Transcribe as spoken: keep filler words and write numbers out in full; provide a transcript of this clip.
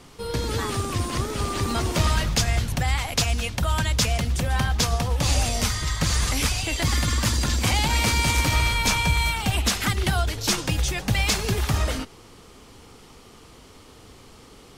My boyfriend's back and you're gonna get in trouble. Hey, I know that you be tripping.